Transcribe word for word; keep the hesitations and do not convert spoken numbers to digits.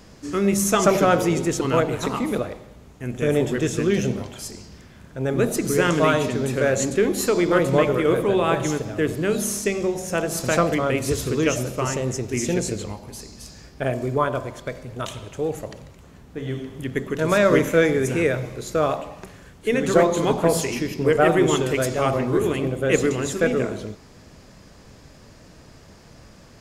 Only some Sometimes these disappointments accumulate and turn into disillusionment. And then let's examine each in turn. In doing so, we want to make the overall argument that there's no single satisfactory basis for justifying leadership in democracies. And we wind up expecting nothing at all from them. The ubiquitous. Now, may I refer you here at the start in a direct democracy where everyone takes part in ruling, everyone is a leader.